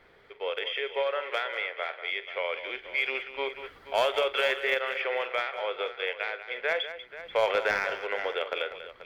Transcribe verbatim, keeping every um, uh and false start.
به بارش باران و محورهای چالوس، فیروزکوه، آزادراه تهران شمال و آزادراه قزوین رشت فاقد هر گونه مداخلت